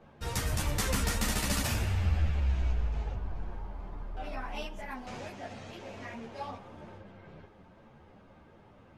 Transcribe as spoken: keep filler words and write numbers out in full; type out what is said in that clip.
Bây giờ em sẽ là người quyết định cái chuyện này được chưa?